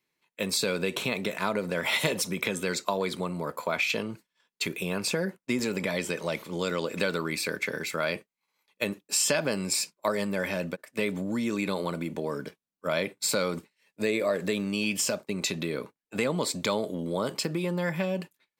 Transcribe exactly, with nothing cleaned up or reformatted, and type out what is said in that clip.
And so they can't get out of their heads because there's always one more question to answer. These are the guys that like literally, they're the researchers, right? And sevens are in their head, but they really don't want to be bored, right? So they are, they need something to do. They almost don't want to be in their head,